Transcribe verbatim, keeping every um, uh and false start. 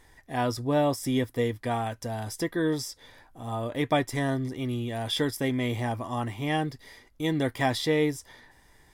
as well. See if they've got uh, stickers, uh, eight by tens, any uh, shirts they may have on hand in their caches.